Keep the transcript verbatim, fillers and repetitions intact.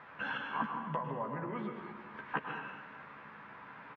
Pardon, à Mulhouse.